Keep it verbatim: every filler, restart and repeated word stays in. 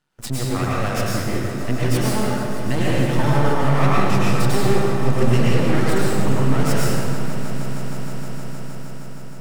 It's in your podcast. And guess what? Now you can call it on iTunes with the video.